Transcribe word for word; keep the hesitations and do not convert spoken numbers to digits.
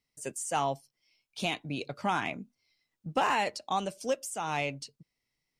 itself can't be a crime. But on the flip side,